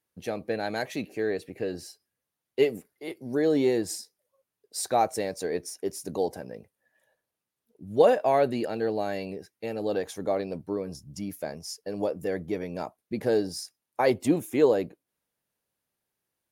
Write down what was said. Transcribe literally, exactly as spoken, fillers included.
jump in. I'm actually curious because it it really is Scott's answer. It's it's the goaltending. What are the underlying analytics regarding the Bruins defense and what they're giving up? Because I do feel like